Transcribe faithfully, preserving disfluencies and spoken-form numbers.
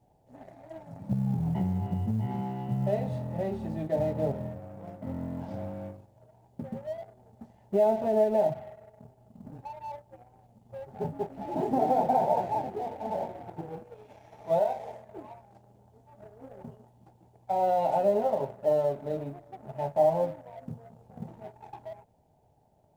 Eis? Eis juga itu. Yang mana? What? Uh, I don't know. Uh, maybe a half hour.